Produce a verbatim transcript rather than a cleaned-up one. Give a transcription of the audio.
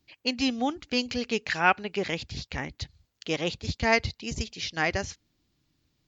In die Mundwinkel gegrabene Gerechtigkeit. Gerechtigkeit, die sich die Schneiders